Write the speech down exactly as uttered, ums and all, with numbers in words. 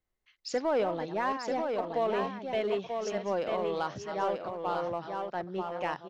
Se voi olla jääkiekko, poli, peli, se voi olla jalkapallo tai mikä